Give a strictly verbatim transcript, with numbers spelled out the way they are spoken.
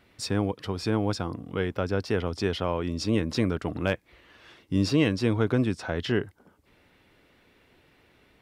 先我首先我想为大家介绍介绍隐形眼镜的种类。隐形眼镜会根据材质